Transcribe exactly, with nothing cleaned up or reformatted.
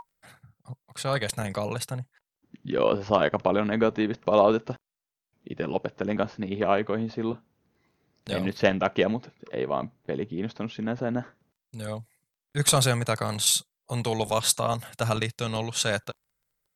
Onko se oikeasti näin kallista? Niin? Joo, se saa aika paljon negatiivista palautetta. Itse lopettelin kanssa niihin aikoihin silloin. Joo. Ei nyt sen takia, mutta ei vaan peli kiinnostanut sinänsä enää. Joo. Yksi asia, mitä kans on tullut vastaan tähän liittyen on ollut se, että